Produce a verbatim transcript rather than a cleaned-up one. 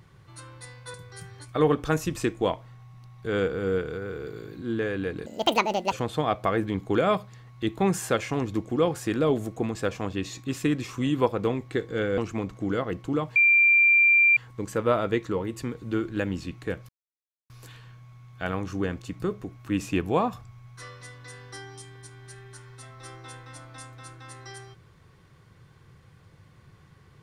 Alors, le principe, c'est quoi? euh, le, le, le, La chanson apparaît d'une couleur. Et quand ça change de couleur, c'est là où vous commencez à changer. Essayez de suivre donc euh, le changement de couleur et tout là. Donc ça va avec le rythme de la musique. Allons jouer un petit peu pour que vous puissiez voir.